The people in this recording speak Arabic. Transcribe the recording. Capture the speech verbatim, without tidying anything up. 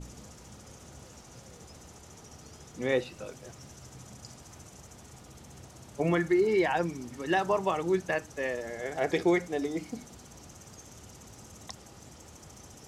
ماشي طيب يعني. امال بايه يا عم؟ لا باربع رجول هت هتخوتنا ليه؟